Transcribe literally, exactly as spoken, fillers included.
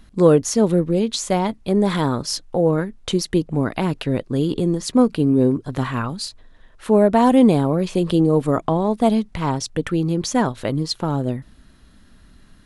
Lord Silverbridge sat in the house, or, to speak more accurately, in the smoking-room of the house, for about an hour, thinking over all that had passed between himself and his father.